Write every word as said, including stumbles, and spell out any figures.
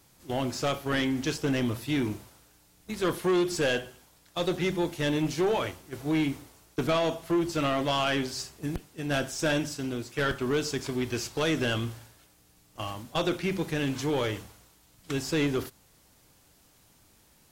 long-suffering, just to name a few. These are fruits that other people can enjoy. If we develop fruits in our lives in, in that sense and those characteristics, if we display them, um, other people can enjoy, let's say, the